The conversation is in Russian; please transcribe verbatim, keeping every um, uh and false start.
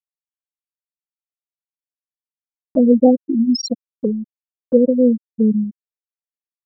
Солдаты несут первую серию.